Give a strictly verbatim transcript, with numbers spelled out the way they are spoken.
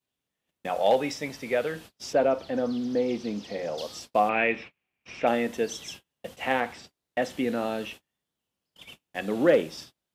Now, all these things together set up an amazing tale of spies, scientists, attacks, espionage, and the race